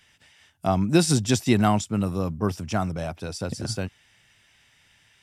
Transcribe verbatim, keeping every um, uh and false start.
Um, this is just the announcement of the birth of John the Baptist. That's yeah. essential.